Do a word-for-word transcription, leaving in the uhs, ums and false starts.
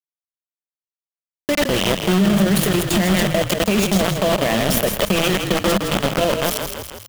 Clearly, with the university's turn out educational programs that cater to local goals,